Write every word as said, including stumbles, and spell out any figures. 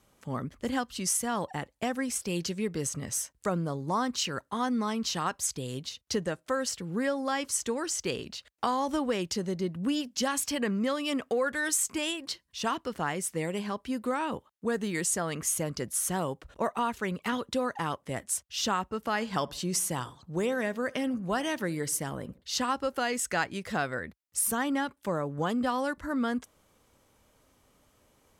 that helps you sell at every stage of your business. From the launch your online shop stage to the first real-life store stage, all the way to the did we just hit a million orders stage. Shopify's there to help you grow. Whether you're selling scented soap or offering outdoor outfits, Shopify helps you sell. Wherever and whatever you're selling, Shopify's got you covered. Sign up for a one dollar per month